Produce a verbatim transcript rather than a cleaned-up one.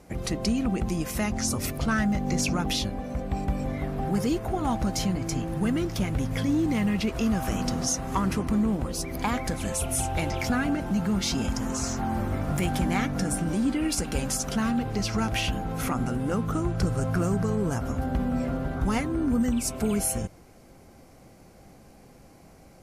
to deal with the effects of climate disruption. With equal opportunity, women can be clean energy innovators, entrepreneurs, activists, and climate negotiators. They can act as leaders against climate disruption from the local to the global level. When women's voices